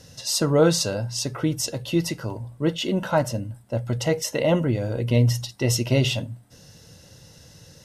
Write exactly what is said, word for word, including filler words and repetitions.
serosa secretes a cuticle rich in chitin that protects the embryo against desiccation.